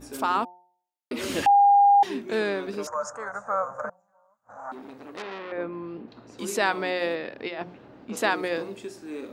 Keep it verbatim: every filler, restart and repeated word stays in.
far. øh, hvis jeg skal skrive det på. Øhm, især med, ja, især med